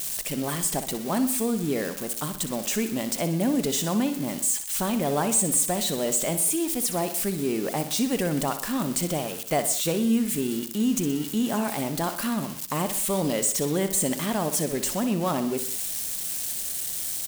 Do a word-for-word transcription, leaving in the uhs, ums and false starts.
can last up to one full year with optimal treatment and no additional maintenance. Find a licensed specialist and see if it's right for you at Juvederm dot com today. That's J U V E D E R M dot com. Add fullness to lips in adults over twenty-one with